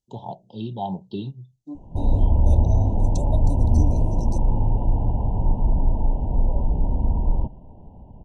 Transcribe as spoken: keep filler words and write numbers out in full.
Cái hỏi ý ba một tiếng.